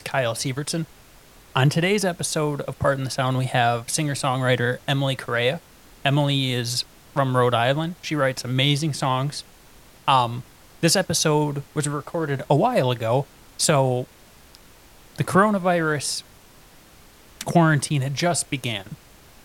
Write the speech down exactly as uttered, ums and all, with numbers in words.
Kyle Sievertson. On today's episode of Part in the Sound, we have singer-songwriter Emily Correa. Emily is from Rhode Island. She writes amazing songs. Um, this episode was recorded a while ago, so the coronavirus quarantine had just began.